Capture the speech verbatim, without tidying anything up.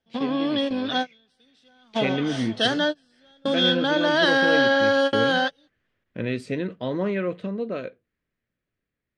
Kendi düşünün. Kendimi büyütürüm. Ben en azından bu rotaya gitmek istiyorum. Yani senin Almanya rotanda da